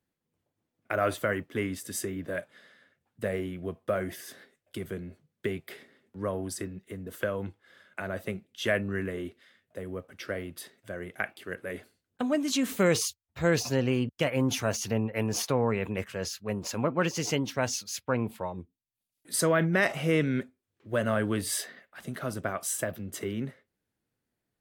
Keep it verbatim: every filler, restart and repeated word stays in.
and I was very pleased to see that they were both given big roles in, in the film. And I think generally they were portrayed very accurately. And when did you first personally get interested in, in the story of Nicholas Winton? Where, where does this interest spring from? So I met him when I was, I think I was about seventeen.